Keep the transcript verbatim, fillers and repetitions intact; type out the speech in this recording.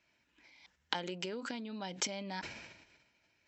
Aligeuka nyuma tena